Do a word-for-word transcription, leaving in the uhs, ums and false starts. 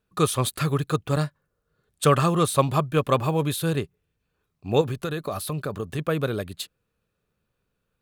ସଂସ୍ଥାଗୁଡ଼ିକ ଦ୍ୱାରା ଚଢ଼ାଉର ସମ୍ଭାବ୍ୟ ପ୍ରଭାବ ବିଷୟରେ ମୋ ଭିତରେ ଏକ ଆଶଙ୍କା ବୃଦ୍ଧି ପାଇବାରେ ଲାଗିଛି।